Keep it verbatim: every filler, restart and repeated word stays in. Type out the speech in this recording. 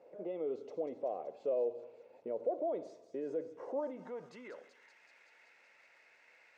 Second game it was twenty-five. So, you know, four points is a pretty good deal.